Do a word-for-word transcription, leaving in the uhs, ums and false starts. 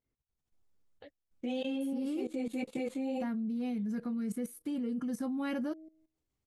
Sí, sí, Sí, sí, sí, sí, sí. también, o sea, como ese estilo, incluso muerdo.